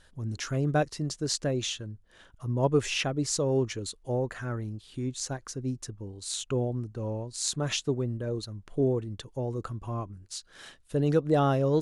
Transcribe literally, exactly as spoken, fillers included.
When the train backed into the station, a mob of shabby soldiers, all carrying huge sacks of eatables, stormed the doors, smashed the windows and poured into all the compartments, filling up the aisles